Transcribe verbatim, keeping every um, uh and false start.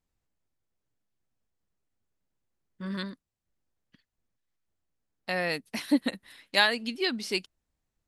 Hı hı. Evet. Yani gidiyor bir şekilde.